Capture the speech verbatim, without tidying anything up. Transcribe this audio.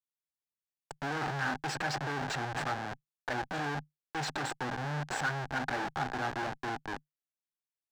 Karena estas dolĉa infano, kaj tio estos por mi sankta kaj agrabla tempo.